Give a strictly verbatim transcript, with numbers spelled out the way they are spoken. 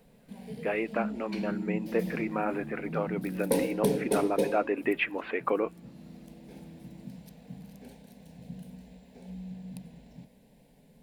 Gaeta nominalmente rimase territorio bizantino fino alla metà del X secolo.